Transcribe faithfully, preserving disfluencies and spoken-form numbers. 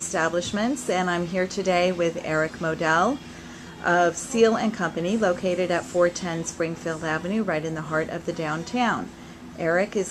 Establishments, and I'm here today with Eric Modell of Seal and Company, located at four ten Springfield Avenue, right in the heart of the downtown. Eric is